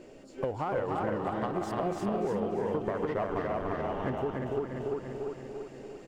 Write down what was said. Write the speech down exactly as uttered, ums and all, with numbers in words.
Ohio is one of the hottest spots in the world for barbershop and coordinating.